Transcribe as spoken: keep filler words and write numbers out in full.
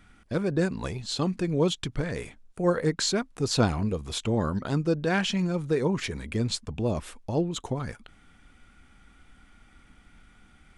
Evidently, something was to pay, for except the sound of the storm and the dashing of the ocean against the bluff, all was quiet.